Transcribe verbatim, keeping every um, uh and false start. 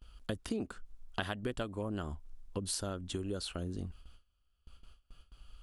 I think I had better go now, observed Julius, rising.